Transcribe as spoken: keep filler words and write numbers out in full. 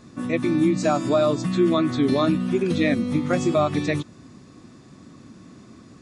Epping, New South Wales two one two one. Hidden gem, impressive architecture.